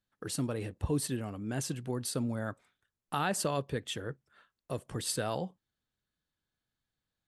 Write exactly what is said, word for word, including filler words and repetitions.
or somebody had posted it on a message board somewhere. I saw a picture of Porcell